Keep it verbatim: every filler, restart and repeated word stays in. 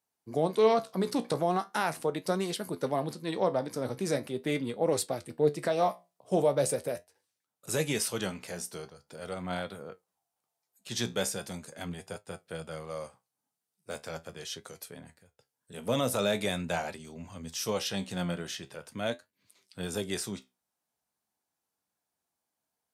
gondolat, amit tudta volna átfordítani, és meg tudta volna mutatni, hogy Orbán Viktornak a tizenkét évnyi orosz párti politikája hova vezetett. Az egész hogyan kezdődött? Erről már kicsit beszéltünk, említetted például a letelepedési kötvényeket. Ugye van az a legendárium, amit soha senki nem erősített meg, hogy az egész úgy